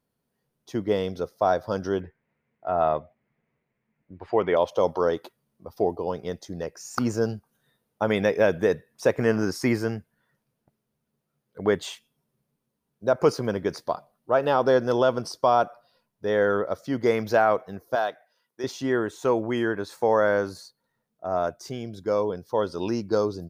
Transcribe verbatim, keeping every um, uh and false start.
two games of five hundred uh, before the All-Star break, before going into next season. I mean, uh, the second end of the season, which that puts them in a good spot. Right now, they're in the eleventh spot. They're a few games out. In fact, this year is so weird as far as uh, teams go and as far as the league goes in